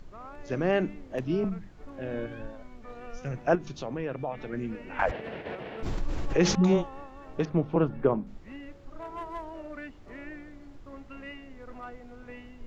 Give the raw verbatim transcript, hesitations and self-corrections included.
زمان قديم آه سنه ألف وتسعمية وأربعة وتمانين ولا حاجه، اسمه اسمه فورست جامب.